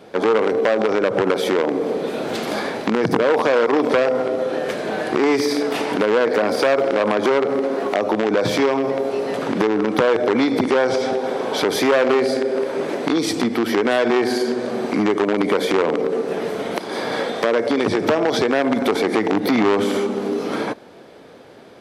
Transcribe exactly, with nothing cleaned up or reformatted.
Todos los respaldos de la población. Nuestra hoja de ruta es la de alcanzar la mayor acumulación de voluntades políticas, sociales, institucionales y de comunicación. Para quienes estamos en ámbitos ejecutivos,